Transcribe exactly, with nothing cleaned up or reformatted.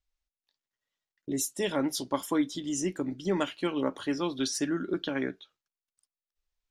Les stéranes sont parfois utilisés comme biomarqueurs de la présence de cellules eucaryotes.